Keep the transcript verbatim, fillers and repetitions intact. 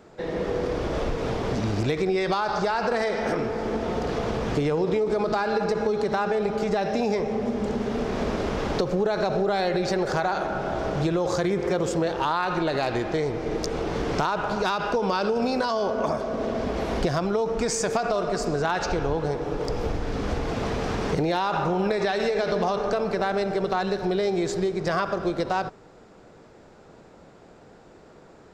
लेकिन ये बात याद रहे कि यहूदियों के मुताल्लिक जब कोई किताबें लिखी जाती हैं तो पूरा का पूरा एडिशन खरा ये लोग ख़रीद कर उसमें आग लगा देते हैं, तो आपकी आपको मालूम ही ना हो कि हम लोग किस सिफत और किस मिजाज के लोग हैं। यानी आप ढूंढने जाइएगा तो बहुत कम किताबें इनके मुताल्लिक मिलेंगी, इसलिए कि जहाँ पर कोई किताब